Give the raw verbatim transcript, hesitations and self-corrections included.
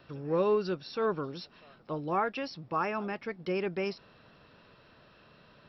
rows of servers, the largest biometric database